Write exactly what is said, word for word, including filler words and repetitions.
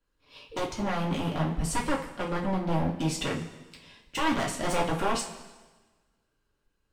eight to nine a.m. Pacific, eleven to noon Eastern. Join us as our diverse